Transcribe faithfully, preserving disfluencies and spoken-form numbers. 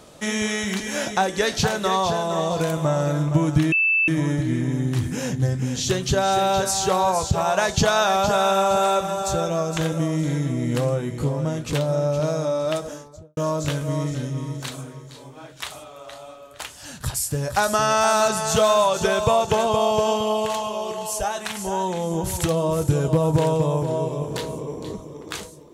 اگه کنار من بودی نمیشه که از جا پرکم. چرا نمیای کمکم؟ چرا نمیای کمکم؟ خسته ام از جاده بابا، سریم افتاده بابا.